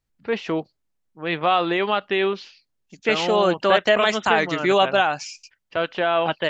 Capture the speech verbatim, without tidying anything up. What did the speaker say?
Fechou. Bem, valeu, Matheus. Fechou, Então, então até até mais próxima tarde, semana, viu? cara. Abraço. Tchau, tchau. Até.